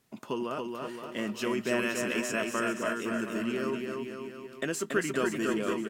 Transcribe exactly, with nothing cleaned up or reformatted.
pull up, pull up and Joey Badass and ASAP Ferg are in the video, and it's a pretty dope video.